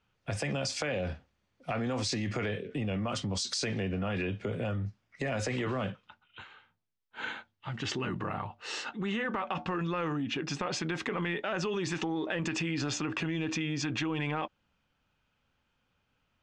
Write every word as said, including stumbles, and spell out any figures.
I think that's fair. I mean, obviously you put it, you know, much more succinctly than I did, but um, yeah, I think you're right. I'm just lowbrow. We hear about Upper and Lower Egypt. Is that significant? I mean, as all these little entities or sort of communities are joining up,